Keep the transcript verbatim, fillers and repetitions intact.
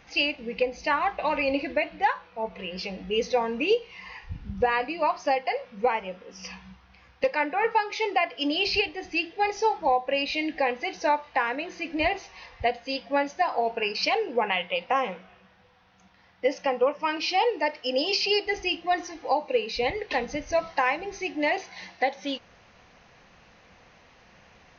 state we can start or inhibit the operation based on the value of certain variables. The control function that initiate the sequence of operation consists of timing signals that sequence the operation one at a time. This control function that initiate the sequence of operation consists of timing signals that sequence